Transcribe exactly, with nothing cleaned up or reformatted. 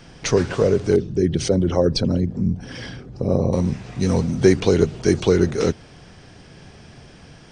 Detroit credit, they they defended hard tonight, and um, you know they played a they played a. a